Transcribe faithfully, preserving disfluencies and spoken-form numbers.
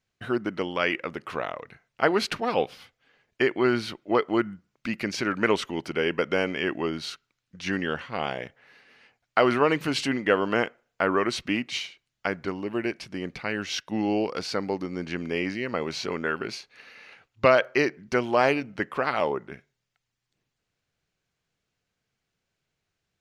heard the delight of the crowd. I was twelve. It was what would be considered middle school today, but then it was junior high. I was running for student government. I wrote a speech. I delivered it to the entire school assembled in the gymnasium. I was so nervous, but it delighted the crowd.